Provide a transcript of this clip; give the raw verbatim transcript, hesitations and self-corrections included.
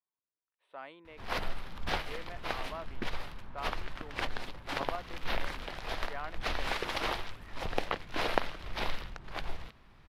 ਸਾਈਂ ਨੇ ਕਿਹਾ, ਜੇ ਮੈਂ ਆਵਾਂ ਵੀ ਤਾਂ ਵੀ ਤੂੰ ਹਵਾ ਦੇ ਜਾਣ